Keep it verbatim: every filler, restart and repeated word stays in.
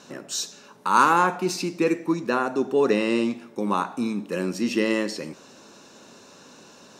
Há que se ter cuidado, porém, com a intransigência.